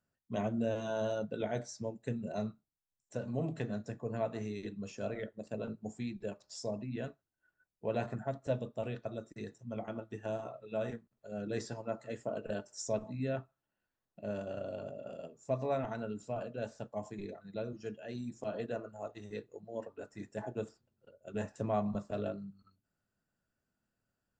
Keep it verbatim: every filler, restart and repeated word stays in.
مع أن بالعكس ممكن أن ممكن أن تكون هذه المشاريع مثلا مفيدة اقتصاديا، ولكن حتى بالطريقة التي يتم العمل بها لا يم... آه، ليس هناك أي فائدة اقتصادية، آه، فضلا عن الفائدة الثقافية. يعني لا يوجد أي فائدة من هذه الأمور التي تحدث. الاهتمام مثلا